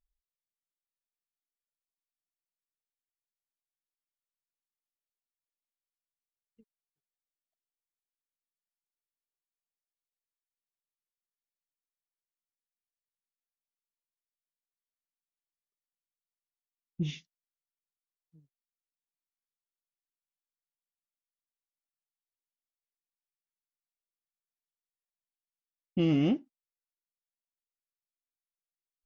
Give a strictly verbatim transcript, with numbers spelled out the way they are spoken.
İş- Hı.